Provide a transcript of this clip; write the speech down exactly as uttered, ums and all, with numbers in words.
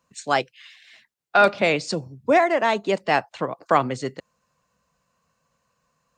It's like, okay, so where did I get that thro from? Is it